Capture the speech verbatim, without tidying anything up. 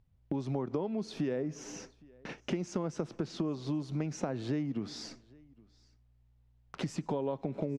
Os mordomos fiéis. Quem são essas pessoas? Os mensageiros que se colocam com